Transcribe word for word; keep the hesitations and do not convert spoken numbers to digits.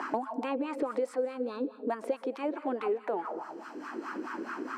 देवी सोरजिसुरिनि मोनसे गिदिर मन्दिर दं।